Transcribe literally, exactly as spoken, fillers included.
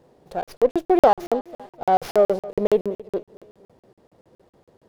text, which is pretty awesome. Uh, so it made me,